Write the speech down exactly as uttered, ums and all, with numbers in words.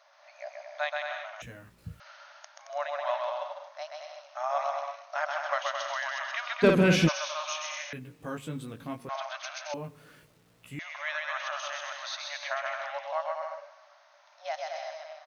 Thank you. Chair. Good morning, welcome. Thank you. Uh, I have some questions for you. Definition of associated persons in the conflict of interest law. Do you agree that you're associated with the senior attorney in the law department? Yes.